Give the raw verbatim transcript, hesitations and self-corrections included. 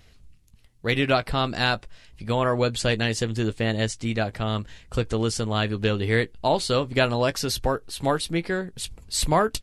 radio dot com app. If you go on our website, nine seven two the fan S D dot com, click the Listen Live, you'll be able to hear it. Also, if you got an Alexa smart, smart speaker, smart